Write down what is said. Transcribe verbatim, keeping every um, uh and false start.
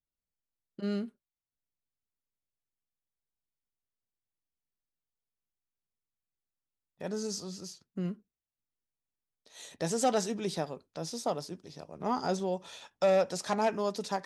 Mhm. Ja, das ist, das ist, mhm. Das ist auch das Üblichere. Das ist auch das Üblichere, ne? Also, äh, das kann halt nur total